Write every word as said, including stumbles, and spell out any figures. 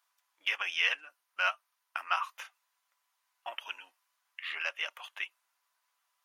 Gabriel bat à Marthe. Entre nous, je l'avais apporté.